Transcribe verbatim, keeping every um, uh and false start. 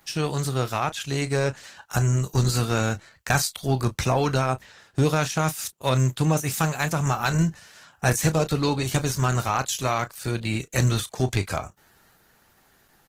unsere Ratschläge an unsere Gastro-Geplauder-Hörerschaft. Und Thomas, ich fange einfach mal an. Als Hepatologe, ich habe jetzt mal einen Ratschlag für die Endoskopiker.